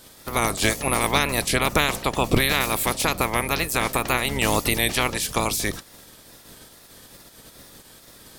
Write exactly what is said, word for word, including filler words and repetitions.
Selvagge, una lavagna a cielo aperto coprirà la facciata vandalizzata da ignoti nei giorni scorsi.